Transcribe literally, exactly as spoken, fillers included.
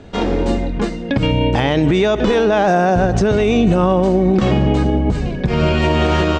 and be a pillar to lean on.